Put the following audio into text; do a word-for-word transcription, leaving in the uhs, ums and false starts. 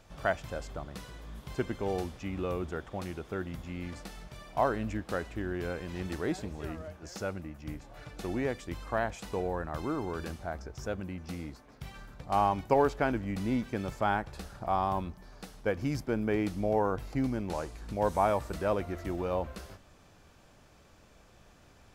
crash test dummy. Typical G loads are twenty to thirty Gs. Our injury criteria in the Indy Racing League is seventy Gs. So we actually crashed Thor in our rearward impacts at seventy Gs. Um, Thor is kind of unique in the fact um, that he's been made more human-like, more biofidelic, if you will.